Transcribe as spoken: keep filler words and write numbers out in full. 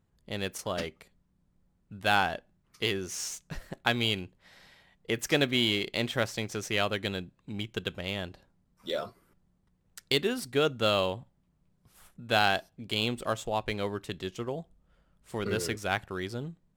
And it's like, that is, I mean, it's going to be interesting to see how they're going to meet the demand. Yeah. It is good, though, that games are swapping over to digital for this mm. exact reason.